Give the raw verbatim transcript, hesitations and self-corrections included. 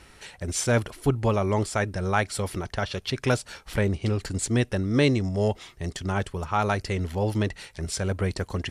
and served football alongside the likes of Natasha Chiklas, Fran Hilton Smith and many more. And tonight we'll highlight her involvement and celebrate her contribution